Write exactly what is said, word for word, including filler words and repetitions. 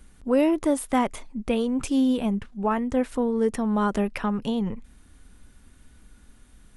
Where does that dainty and wonderful little mother come in?